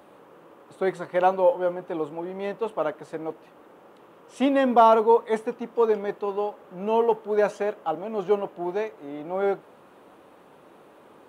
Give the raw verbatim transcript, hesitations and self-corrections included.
Estoy exagerando obviamente los movimientos para que se note. Sin embargo, este tipo de método no lo pude hacer, al menos yo no pude, y no he